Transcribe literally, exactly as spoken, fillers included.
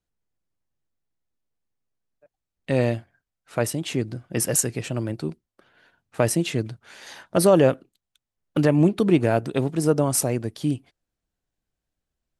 É, faz sentido. Esse esse questionamento faz sentido. Mas olha, André, muito obrigado. Eu vou precisar dar uma saída aqui.